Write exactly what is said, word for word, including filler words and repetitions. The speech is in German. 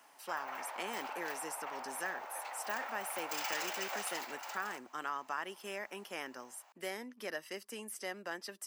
flowers, and irresistible desserts. Start by saving thirty-three percent with Prime on all body care and candles. Then get a fifteen stem bunch of